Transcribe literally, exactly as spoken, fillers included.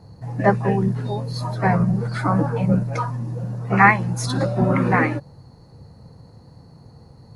The goalposts were moved from end lines to the goal line.